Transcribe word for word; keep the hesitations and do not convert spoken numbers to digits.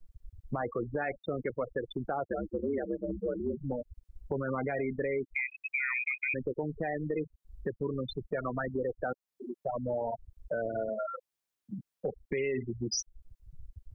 Michael Jackson, che può essere citato anche lì, eventualismo, come magari Drake con Kendrick, seppur non si siano mai direttamente, diciamo, eh, offesi,